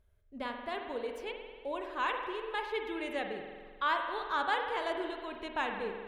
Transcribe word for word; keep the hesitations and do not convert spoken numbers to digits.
Doctor বলেছেন ওর হাড় তিন মাসে জুড়ে যাবে আর ও আবার খেলাধুলো করতে পারবে।